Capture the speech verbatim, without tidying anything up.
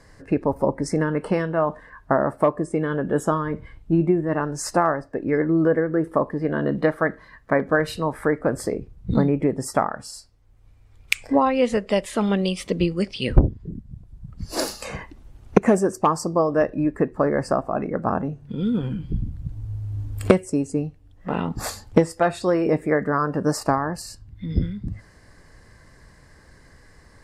People focusing on a candle or focusing on a design, you do that on the stars, but you're literally focusing on a different vibrational frequency mm. when you do the stars. Why is it that someone needs to be with you? Because it's possible that you could pull yourself out of your body. Mm. It's easy. Wow. Especially if you're drawn to the stars. Mm-hmm.